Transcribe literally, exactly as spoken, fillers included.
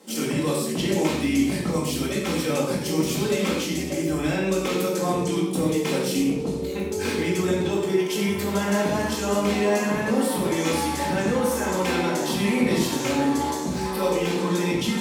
شدی واسه که مردی کام شده کجا جور شده با کی میدونن با دوتا کام دود تو میتاچی میدونم دو پیکی تو من بچه ها میرن من دوست و ریاضی من دوستم آدم من شیرین شدن تا بیرون کنه کی